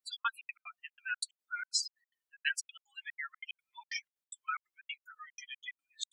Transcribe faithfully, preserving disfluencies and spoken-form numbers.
talking about in the master class, and that's going to limit your range of motion. So what I would really encourage you to do is to